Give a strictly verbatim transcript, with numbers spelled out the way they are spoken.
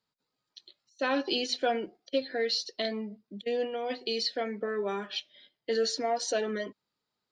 South-east from Ticehurst and due north-east from Burwash is a small settlement.